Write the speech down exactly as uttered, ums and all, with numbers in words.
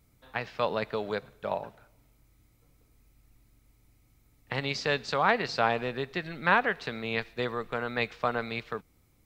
I felt like a whipped dog. And he said, so I decided it didn't matter to me if they were going to make fun of me for